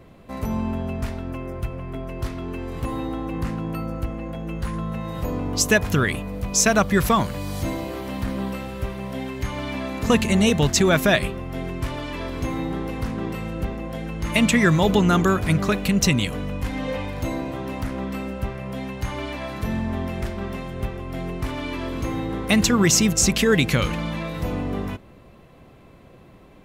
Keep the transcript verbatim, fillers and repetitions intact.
Step three. Set up your phone. Click Enable two F A. Enter your mobile number and click Continue. Enter received security code.